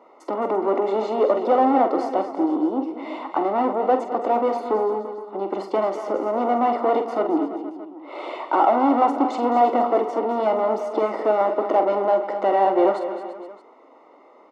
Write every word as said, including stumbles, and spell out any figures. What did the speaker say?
Z toho důvodu, že žijí odděleně od ostatních a nemají vůbec potravě sůl. Oni prostě nes, oni nemají chloricodný. A oni vlastně přijímají ten chloricodný jenom z těch potravin, které vyrostou.